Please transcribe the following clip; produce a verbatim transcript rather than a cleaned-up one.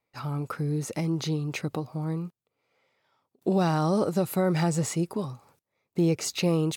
Tom Cruise and Jean Tripplehorn. Well, the firm has a sequel. The Exchange